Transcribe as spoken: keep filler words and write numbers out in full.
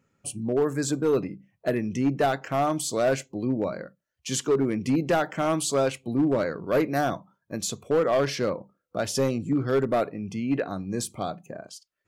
more visibility at Indeed.com slash Blue Wire. Just go to Indeed.com slash Blue Wire right now and support our show by saying you heard about Indeed on this podcast.